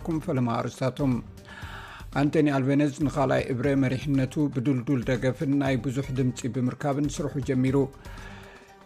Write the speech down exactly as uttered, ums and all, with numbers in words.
ፈለማ አርስታቶም አንቶኒ አልቤኒዝ ንኻላይ እብረ መሪሕነቱ ብዱልዱል ደገፍን ናይ ብዙሕ ድምፂ ብምርካብን ስርሑ ጀሚሩ